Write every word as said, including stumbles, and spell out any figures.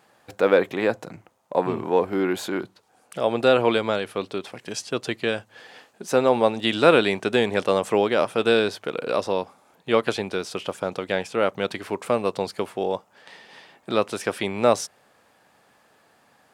Detta är verkligheten av mm. vad, hur det ser ut. Ja, men där håller jag med dig fullt ut faktiskt. Jag tycker, sen om man gillar det eller inte, det är en helt annan fråga. För det spelar, alltså, jag kanske inte är största fan av gangsterrap, men jag tycker fortfarande att de ska få, eller att det ska finnas